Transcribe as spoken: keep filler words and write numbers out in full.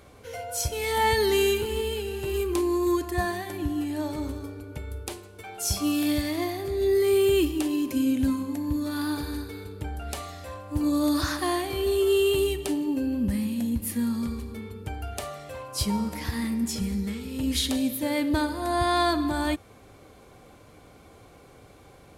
千里牡丹哟，千里的路啊，我还一步没走，就看见泪水在妈妈